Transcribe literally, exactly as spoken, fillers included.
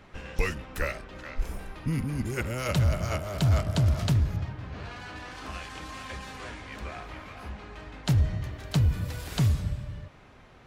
Pancada.